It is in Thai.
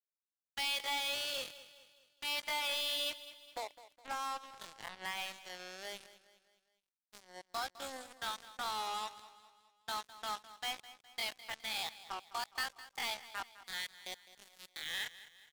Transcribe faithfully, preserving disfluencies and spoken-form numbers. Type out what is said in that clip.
ไม่ได้ไม่ได้ปกป้องอะไรเลยหนูก็ดูน้องๆน้องๆในแผนกเขาก็ตั้งใจทำงานเต็มที่นะ